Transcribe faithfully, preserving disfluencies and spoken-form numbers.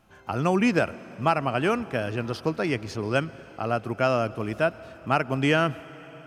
El nou líder, Marc Magallón, que ja ens escolta i a qui saludem a la trucada d'actualitat. Marc, bon dia.